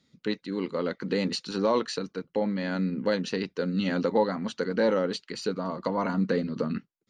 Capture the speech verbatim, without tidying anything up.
Briti julgeolekuteenistused algselt, et pommi on valmis ehitanud nii-öelda kogemustega terrorist, kes seda ka varem teinud on.